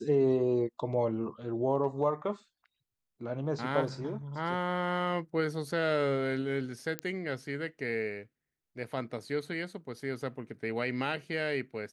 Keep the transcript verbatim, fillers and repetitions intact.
eh, como el, el World of Warcraft, el anime así parecido. Ah, ah, pues, o sea, el, el setting así de que, de fantasioso y eso, pues sí, o sea, porque te digo, hay magia y pues